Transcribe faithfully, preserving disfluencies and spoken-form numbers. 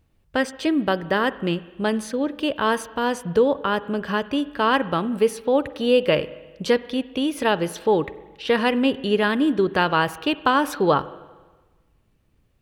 पश्चिम Baghdad में मंसूर के आसपास दो आत्मघाती कार बम विस्फोट किए गए, जबकि तीसरा विस्फोट शहर में ईरानी दूतावास के पास हुआ।